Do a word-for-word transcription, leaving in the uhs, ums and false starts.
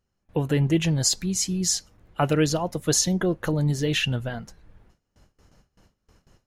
of the indigenous species are the result of a single colonization event.